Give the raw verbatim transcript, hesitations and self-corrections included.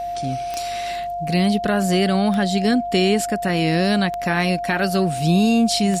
Grande prazer, honra gigantesca, Tayana, Caio, caros ouvintes.